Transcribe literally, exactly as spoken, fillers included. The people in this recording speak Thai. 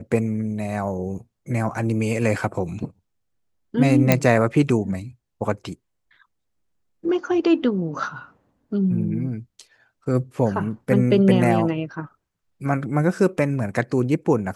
เป็นแนวแนวอนิเมะเลยครับผมอืไม่แน่ใจมว่าพี่ดูไหมปกติไม่ค่อยได้ดูค่ะอือืมมคือผมค่ะเป็นมันเป็นเป็นแนวแนวยังไงคะมันมันก็คือเป็นเหมือนการ์ตูนญี่ปุ่นนะ